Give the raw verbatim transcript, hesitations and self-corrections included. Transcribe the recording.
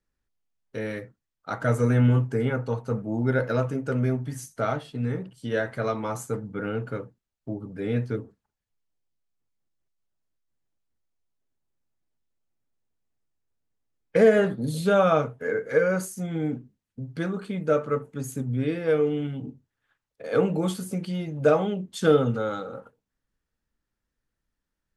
É, a casa alemã tem a torta búlgara, ela tem também o pistache, né? Que é aquela massa branca por dentro. É, já, é, é assim, pelo que dá para perceber, é um, é um gosto assim que dá um tchan na,